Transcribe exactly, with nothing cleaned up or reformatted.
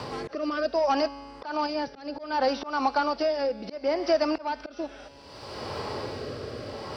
વાત કરવામાં આવે તો અનેક મકાનો અહીંયા સ્થાનિકોના રહીશોના મકાનો છે. જે બેન છે તેમને વાત કરશું.